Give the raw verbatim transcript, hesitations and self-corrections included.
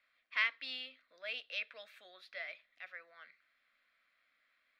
Happy late April Fool's Day, everyone.